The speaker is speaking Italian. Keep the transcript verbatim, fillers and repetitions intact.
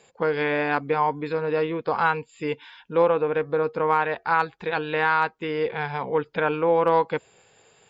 che abbiamo bisogno di aiuto, anzi loro dovrebbero trovare altri alleati eh, oltre a loro che